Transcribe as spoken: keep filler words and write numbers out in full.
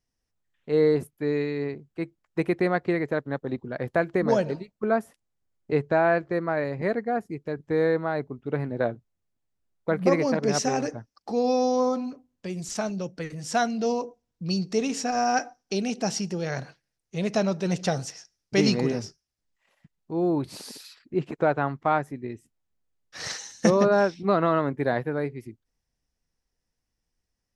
Este, ¿qué- ¿de qué tema quiere que sea la primera película? Está el tema de Bueno, películas, está el tema de jergas y está el tema de cultura general. ¿Cuál quiere que vamos a sea la primera empezar pregunta? con pensando, pensando. Me interesa, en esta sí te voy a ganar. En esta no tenés chances. Dime, dime. Películas. Uy, es que todas tan fáciles. Todas, no, no, no, mentira, esta está difícil.